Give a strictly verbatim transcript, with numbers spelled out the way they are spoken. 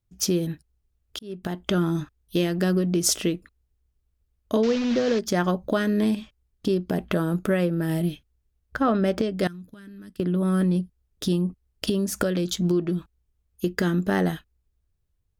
cen ki Patongo i Agago District. Owiny dolo ochako kwanne ki Patongo Primary ka omete i gang kwan ma kilwongo ni King, King's College Budu i Kampala.